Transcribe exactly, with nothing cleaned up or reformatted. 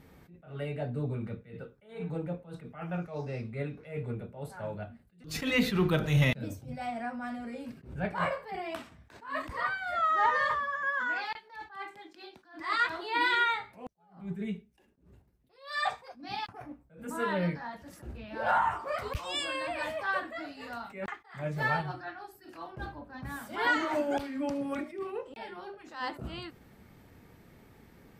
लगेगा दो गोलगप्पे, तो एक गोलगप्पा उसके पार्टनर का होगा, एक गोलगप्पा उसका होगा। तो चलिए शुरू करते हैं। बिस्मिल्लाहिर्रहमानिर्रहीम। कार्ड पे रहे मैं अपना पार्टनर चेंज करना चाहूंगी। वन टू थ्री मैं तस के यार लगातार किया मैं को कनो से कौन ना को करना यो यो ये रोल में शायद